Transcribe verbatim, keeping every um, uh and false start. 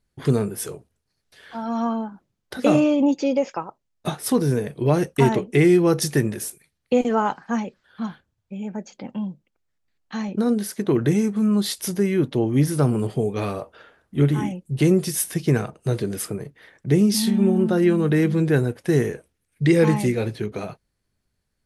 府なんですよ。ああ、ただ、英日ですか？あ、そうですね。わ、えっと、はい。英和辞典ですね。英和、はい。あ、英和辞典、うん。はい。なんですけど、例文の質で言うと、ウィズダムの方が、よりはい。現実的な、なんていうんですかね。練うー習問題用の例文ん。ではなくて、リアリはい。ティがあるというか、